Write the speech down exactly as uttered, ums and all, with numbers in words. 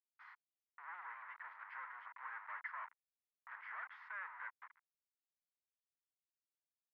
ruling because the judge was appointed by Trump. The judge said that